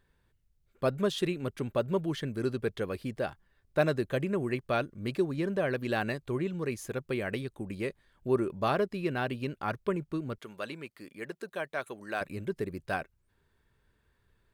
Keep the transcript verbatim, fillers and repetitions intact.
பத்மஸ்ரீ மற்றும் பத்ம பூஷண் விருது பெற்ற வஹீதா, தனது கடின உழைப்பால் மிக உயர்ந்த அளவிலான தொழில்முறை சிறப்பை அடையக்கூடிய ஒரு பாரதிய நாரியின் அர்ப்பணிப்பு மற்றும் வலிமைக்கு எடுத்துக்காட்டாக உள்ளார் என்று தெரிவித்தார்.